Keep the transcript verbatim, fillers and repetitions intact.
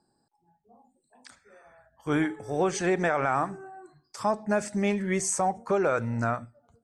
Rue Roger Merlin, trente-neuf mille huit cents Colonne